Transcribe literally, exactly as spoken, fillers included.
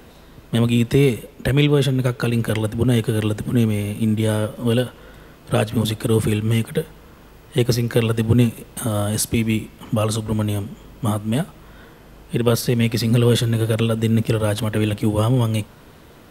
මෙම ගීතේ ටැමිල් වර්ෂන් එකක් කලින් කරලා තිබුණා. ඒක කරලා තිබුණේ මේ ඉන්දියා වල රාජ් මියුසික් කරෝ ෆිල්ම් එකකට. ඒක සිං කරලා තිබුණේ එස් පී බී බාලසුබ්‍රමණියම් මහත්මයා. ඊට පස්සේ මේකේ සිංහල වර්ෂන් එක කරලා දෙන්න කියලා රාජ් මට වෙලා කිව්වාම මම